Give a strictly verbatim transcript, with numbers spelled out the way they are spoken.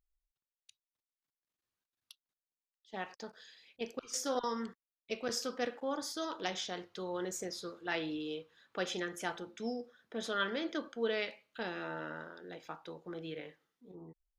Certo. E questo, e questo percorso l'hai scelto, nel senso, l'hai poi finanziato tu personalmente oppure eh, l'hai fatto, come dire,